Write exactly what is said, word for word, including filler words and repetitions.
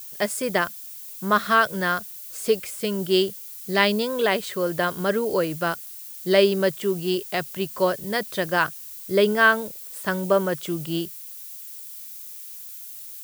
ꯑꯁꯤꯗ ꯃꯍꯥꯛꯅ ꯁꯤꯈꯁꯤꯡꯒꯤ ꯂꯥꯏꯅꯤꯡ ꯂꯥꯏꯁꯣꯜꯗ ꯃꯔꯨ ꯑꯣꯏꯕ ꯂꯩ ꯃꯆꯨꯒꯤ ꯑꯦꯄ꯭ꯔꯤꯀꯣꯠ ꯅꯠꯇ꯭ꯔꯒ ꯂꯩꯉꯥꯡ ꯁꯪꯕ ꯃꯆꯨꯒꯤ